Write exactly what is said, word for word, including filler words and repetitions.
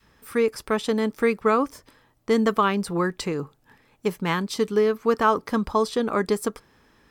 free expression and free growth, then the vines were too. If man should live without compulsion or discipline,